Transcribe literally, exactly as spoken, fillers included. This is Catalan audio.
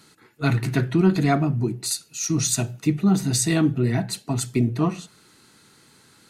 L'arquitectura creava buits, susceptibles de ser empleats pels pintors